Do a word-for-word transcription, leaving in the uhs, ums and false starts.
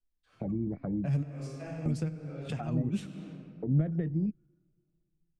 حبيبي حبيبي. اهلا وسهلا. مش هحاول. المادة دي